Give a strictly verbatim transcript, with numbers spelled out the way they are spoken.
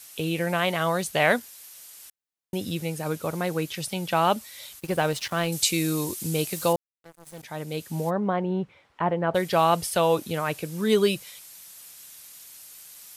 eight or nine hours there. In the evenings, I would go to my waitressing job because I was trying to make a go and try to make more money at another job. So, you know, I could really